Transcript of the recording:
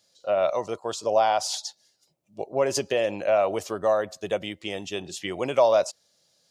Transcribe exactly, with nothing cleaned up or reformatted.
uh, over the course of the last, what has it been uh, with regard to the W P Engine dispute? When did all that start?